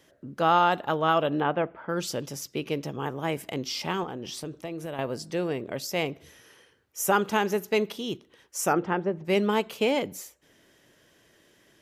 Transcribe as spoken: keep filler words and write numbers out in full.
God allowed another person to speak into my life and challenge some things that I was doing or saying. Sometimes it's been Keith. Sometimes it's been my kids.